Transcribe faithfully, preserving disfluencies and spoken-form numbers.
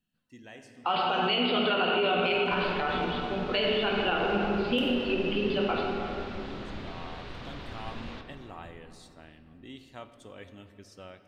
Els pendents són relativament escassos, compresos entre un cinc i un quinze per cent. Dann kam Elias rein und ich habe zu euch noch gesagt,